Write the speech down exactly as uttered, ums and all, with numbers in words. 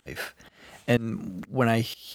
life. And when I